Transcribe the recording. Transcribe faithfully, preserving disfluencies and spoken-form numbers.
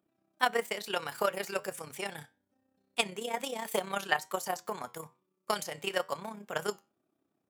A veces lo mejor es lo que funciona. En día a día hacemos las cosas como tú, con sentido común, producto